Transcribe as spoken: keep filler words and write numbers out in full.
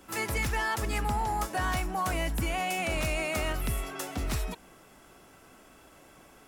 Тебя обниму, дай мой отец.